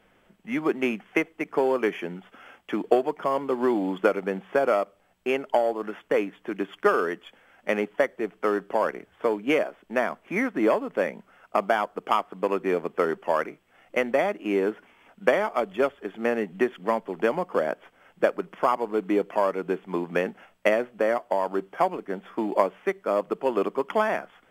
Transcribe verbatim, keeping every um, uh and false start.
You would need fifty coalitions to overcome the rules that have been set up in all of the states to discourage an effective third party. So, yes. Now, here's the other thing about the possibility of a third party, and that is there are just as many disgruntled Democrats that would probably be a part of this movement as there are Republicans who are sick of the political class.